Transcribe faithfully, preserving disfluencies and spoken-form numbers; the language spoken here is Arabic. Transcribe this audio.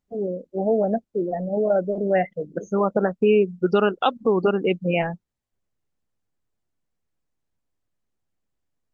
هو- وهو نفسه يعني هو دور واحد، بس هو طلع فيه بدور الأب ودور الابن يعني.